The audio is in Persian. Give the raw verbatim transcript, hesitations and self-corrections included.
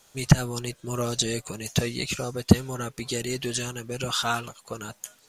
می توانید مراجعه کنید تا یک رابطه مربیگری دو جانبه را خلق کند.